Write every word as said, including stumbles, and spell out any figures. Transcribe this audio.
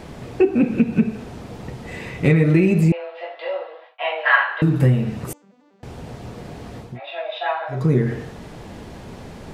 And it leads you to do and not do things. Make sure your shoppers are clear.